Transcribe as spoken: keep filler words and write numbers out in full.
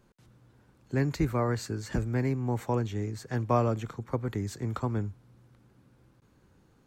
Lentiviruses have many morphologies and biological properties in common.